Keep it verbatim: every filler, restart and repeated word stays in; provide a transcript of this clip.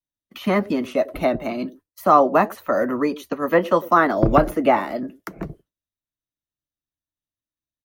championship campaign saw Wexford reach the provincial final once again.